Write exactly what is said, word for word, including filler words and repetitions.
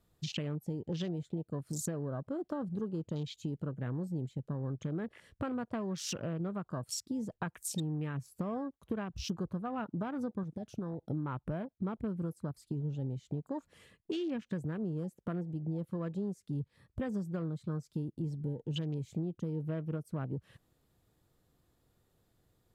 zrzeszającej rzemieślników z Europy. To w drugiej części programu, z nim się połączymy. Pan Mateusz Nowakowski z akcji Miasto, która przygotowała bardzo pożyteczną mapę, mapę wrocławskich rzemieślników. I jeszcze z nami jest pan Zbigniew Ładziński, prezes Dolnośląskiej Izby Rzemieślniczej we Wrocławiu.